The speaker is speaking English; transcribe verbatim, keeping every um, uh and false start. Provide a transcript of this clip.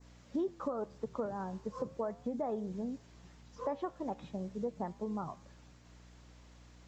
He quotes the Quran to support Judaism's special connection to the Temple Mount.